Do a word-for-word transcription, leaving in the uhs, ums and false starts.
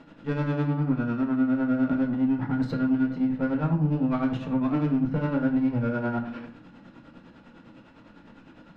بالحسنة فله عشر أمثالها